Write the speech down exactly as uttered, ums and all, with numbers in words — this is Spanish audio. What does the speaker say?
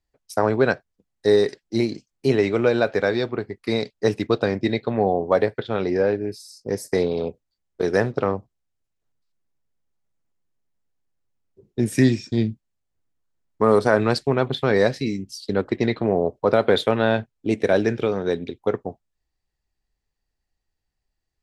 Está muy buena. Eh, y, y le digo lo de la terapia porque es que el tipo también tiene como varias personalidades, este, pues dentro. Sí, sí. Bueno, o sea, no es como una personalidad, sí, sino que tiene como otra persona literal dentro del, del cuerpo.